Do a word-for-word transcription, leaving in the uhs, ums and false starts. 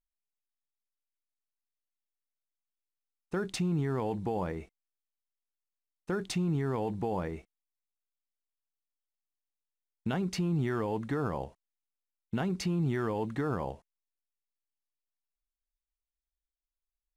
thirteen-year-old boy, thirteen-year-old boy. nineteen-year-old girl, nineteen-year-old girl.